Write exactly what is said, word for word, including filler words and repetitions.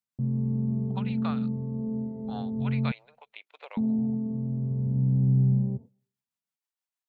허리가 어 허리가 있는 것도 이쁘더라고.